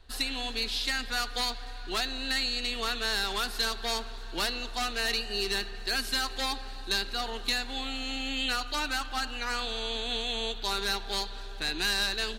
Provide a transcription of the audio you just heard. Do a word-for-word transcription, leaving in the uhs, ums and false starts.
بالشفق والليل وما وسق والقمر إذا اتسق لتركبن طبقا عن طبق فما له